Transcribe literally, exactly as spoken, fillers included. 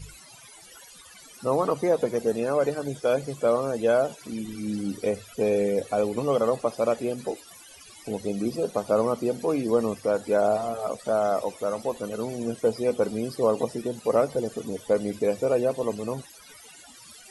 No, bueno, fíjate que tenía varias amistades que estaban allá y este, algunos lograron pasar a tiempo, como quien dice, pasaron a tiempo y bueno, o sea, ya, o sea, optaron por tener una especie de permiso o algo así temporal que les permi- permitiera estar allá por lo menos